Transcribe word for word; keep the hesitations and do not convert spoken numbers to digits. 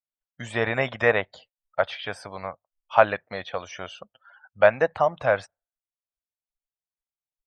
üzerine giderek açıkçası bunu halletmeye çalışıyorsun. Bende tam tersi.